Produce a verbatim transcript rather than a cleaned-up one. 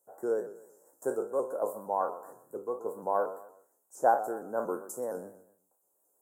Good. To the book of Mark, the book of Mark, chapter number ten.